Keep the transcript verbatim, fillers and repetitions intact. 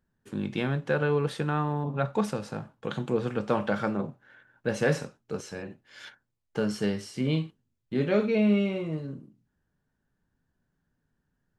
definitivamente ha revolucionado las cosas. O sea, por ejemplo, nosotros lo estamos trabajando gracias a eso. Entonces, entonces sí, yo creo que